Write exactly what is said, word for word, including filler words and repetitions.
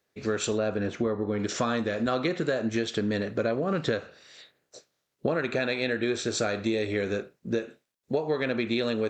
verse eleven is where we're going to find that. And I'll get to that in just a minute, but I wanted to wanted to kind of introduce this idea here that that what we're going to be dealing with